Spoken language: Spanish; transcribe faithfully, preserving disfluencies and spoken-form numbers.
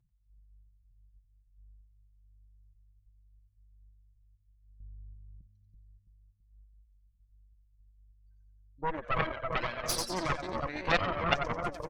Bueno, para, para nosotros Latinoamérica,